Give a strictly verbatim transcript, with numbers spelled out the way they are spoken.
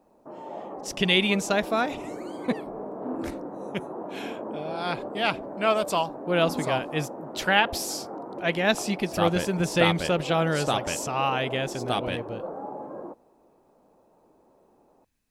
It's Canadian sci-fi? uh, yeah. No, that's all. What else that's we got? All. Is Traps, I guess you could Stop throw this it. in the same Stop subgenre it. as Stop like it. Saw, I guess, in Stop that way. It. But